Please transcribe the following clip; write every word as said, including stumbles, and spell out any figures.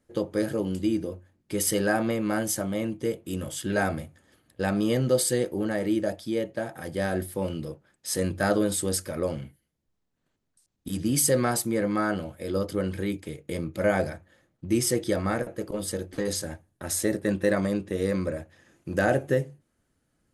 perro hundido, que se lame mansamente y nos lame, lamiéndose una herida quieta allá al fondo, sentado en su escalón. Y dice más mi hermano, el otro Enrique, en Praga, dice que amarte con certeza, hacerte enteramente hembra, darte